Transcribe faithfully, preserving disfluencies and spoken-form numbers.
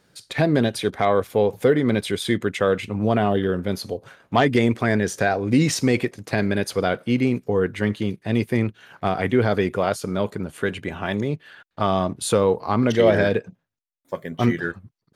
ten minutes you're powerful, thirty minutes you're supercharged, and one hour you're invincible. My game plan is to at least make it to ten minutes without eating or drinking anything. Uh, I do have a glass of milk in the fridge behind me. Um, so I'm going to go ahead. Fucking cheater. I'm,